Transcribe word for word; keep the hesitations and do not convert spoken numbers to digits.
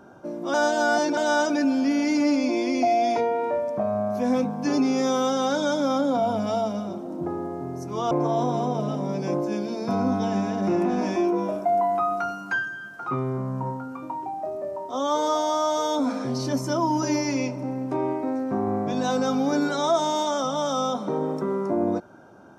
أنا من لي في هالدنيا سوى طالت الغيبة. آه شو أسوي بالألم والآه